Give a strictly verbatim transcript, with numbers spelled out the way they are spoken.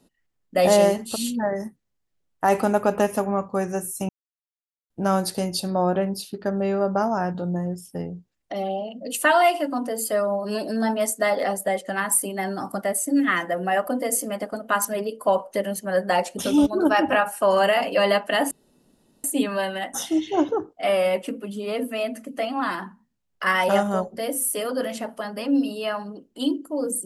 da É, pois gente. é. Aí quando acontece alguma coisa assim, na onde que a gente mora, a gente fica meio abalado, né? Eu sei. É, eu te falei que aconteceu n- na minha cidade, a cidade que eu nasci, né? Não acontece nada. O maior acontecimento é quando passa um helicóptero em cima da cidade, que todo mundo vai pra fora e olha pra cima, né? É o tipo de evento que tem lá. Aí Aham. aconteceu durante a pandemia, um- inclusive.